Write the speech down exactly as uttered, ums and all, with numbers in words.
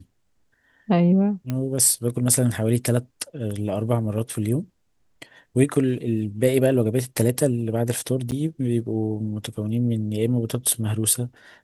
ايوه. وبس باكل مثلا حوالي تلات لأربع مرات في اليوم. وياكل الباقي بقى، الوجبات التلاتة اللي بعد الفطار دي بيبقوا متكونين من يا إما بطاطس مهروسة،